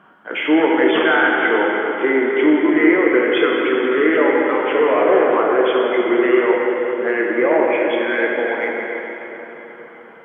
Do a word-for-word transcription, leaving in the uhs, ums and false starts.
suo messaggio che il giubileo deve essere un giubileo non solo a Roma, deve essere un giubileo nelle diocesi, nelle comunità.